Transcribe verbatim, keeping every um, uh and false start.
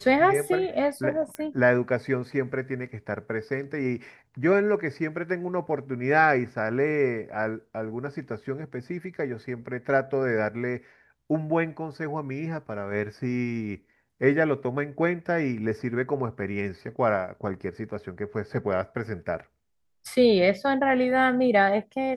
Eso es así, Siempre, eso es la, así. la educación siempre tiene que estar presente y yo en lo que siempre tengo una oportunidad y sale al- alguna situación específica, yo siempre trato de darle un buen consejo a mi hija para ver si ella lo toma en cuenta y le sirve como experiencia para cualquier situación que pues, se pueda presentar. Sí, eso en realidad, mira, es que